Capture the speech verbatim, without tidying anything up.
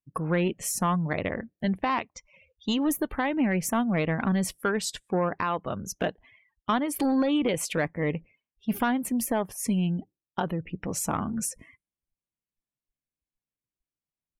great songwriter. In fact, he was the primary songwriter on his first four albums, but on his latest record, he finds himself singing other people's songs.